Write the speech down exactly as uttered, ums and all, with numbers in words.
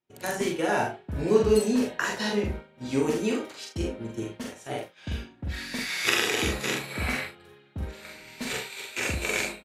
風が喉に当たるようにしてみてください。